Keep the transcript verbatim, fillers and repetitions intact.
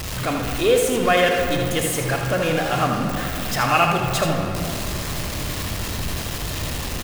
एकम् ए C wire इत्यस्य कर्तनेन अहं चमरपुच्छम्